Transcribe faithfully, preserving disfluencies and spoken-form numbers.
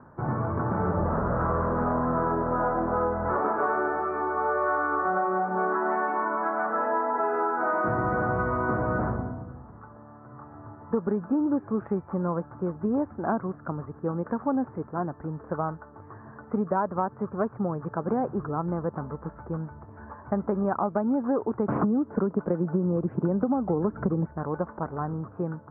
Добрый день, вы слушаете новости эс би эс на русском языке. У микрофона Светлана Принцева. Среда, двадцать восьмое декабря, и главное в этом выпуске. Антонио Албанезе уточнил сроки проведения референдума «Голос коренных народов» в парламенте.